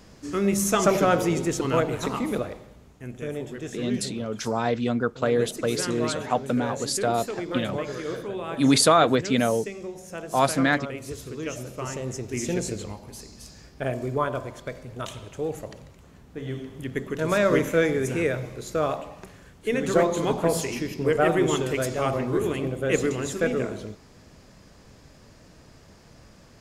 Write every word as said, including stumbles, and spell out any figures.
Only some sometimes these disappointments accumulate and turn into and to, you know, drive younger players places or help them out with stuff. You know, we saw it with, you know, Austin Matthews. Descends into cynicism, and we wind up expecting nothing at all from them. The ubiquitous. Now, may I refer you here at the start? In a direct democracy, where everyone takes part in ruling, everyone is a leader.